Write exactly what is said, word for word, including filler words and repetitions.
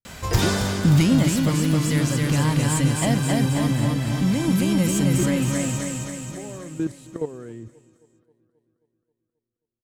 Venus believes there's a goddess in every woman. New Venus embrace. More of this story